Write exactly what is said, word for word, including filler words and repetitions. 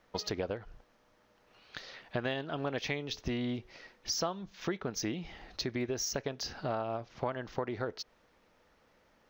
together. And then I'm going to change the sum frequency to be this second uh, four hundred forty hertz.